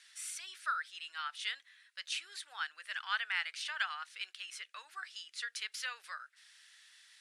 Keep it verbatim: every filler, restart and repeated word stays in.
safer heating option, but choose one with an automatic shutoff in case it overheats or tips over.